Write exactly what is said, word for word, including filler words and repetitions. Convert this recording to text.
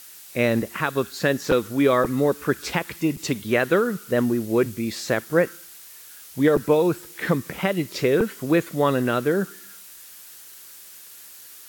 and have a sense of we are more protected together than we would be separate. We are both competitive with one another,